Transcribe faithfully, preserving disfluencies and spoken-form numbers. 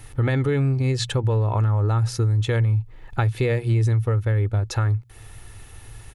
Remembering his trouble on our last southern journey, I fear he is in for a very bad time.